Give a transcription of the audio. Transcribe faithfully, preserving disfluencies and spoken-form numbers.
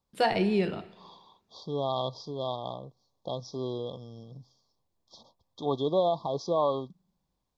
在意了。是啊，是啊，但是嗯，我觉得还是要